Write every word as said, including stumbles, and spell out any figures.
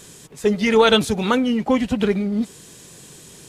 sëñ Jiiri Wadan Sugu mag ñi ñu ko ci tudd rek